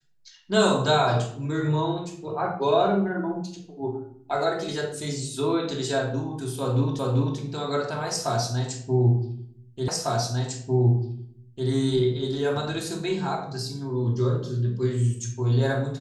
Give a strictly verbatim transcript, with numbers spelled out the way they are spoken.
Não, dá, tipo, meu irmão, tipo, agora o meu irmão, tipo, agora que ele já fez dezoito, ele já é adulto, eu sou adulto, adulto, então agora tá mais fácil, né? Tipo, ele é mais fácil, né? Tipo, ele, ele amadureceu bem rápido, assim, o Jonathan, depois, tipo, ele era muito